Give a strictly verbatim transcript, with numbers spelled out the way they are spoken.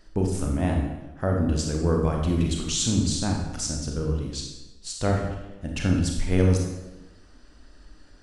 Both the men, hardened as they were by duties which soon sapped the sensibilities, started and turned as pale as